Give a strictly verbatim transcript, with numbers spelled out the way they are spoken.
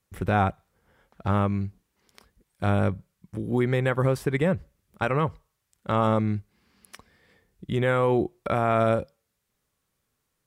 for that. Um, uh, we may never host it again. I don't know. Um, you know, uh,